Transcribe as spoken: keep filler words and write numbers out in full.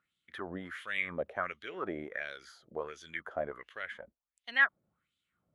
to reframe accountability as, well, as a new kind of oppression. And that